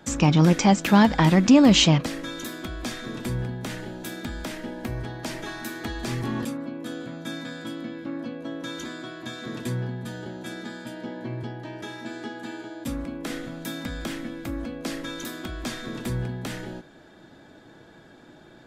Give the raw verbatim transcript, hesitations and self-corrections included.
Schedule a test drive at our dealership.